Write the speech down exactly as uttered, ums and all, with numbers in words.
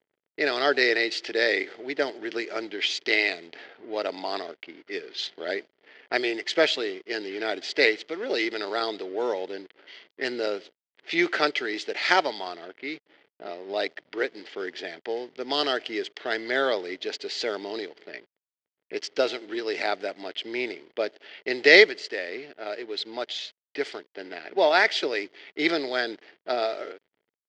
you know, in our day and age today, we don't really understand what a monarchy is, right? I mean, especially in the United States, but really even around the world. And in the few countries that have a monarchy, uh, like Britain, for example, the monarchy is primarily just a ceremonial thing. It doesn't really have that much meaning. But in David's day, uh, it was much different than that. Well, actually, even when uh,